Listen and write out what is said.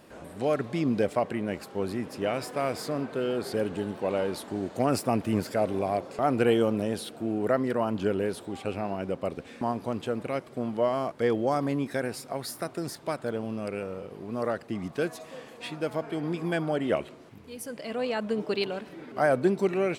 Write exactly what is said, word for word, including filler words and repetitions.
Vorbim, de fapt, prin expoziția asta, sunt Sergiu Nicolaescu, Constantin Scarlat, Andrei Ionescu, Ramiro Angelescu și așa mai departe. M-am concentrat cumva pe oamenii care au stat în spatele unor, unor activități și, de fapt, e un mic memorial. Ei sunt eroii adâncurilor. Ai adâncurilor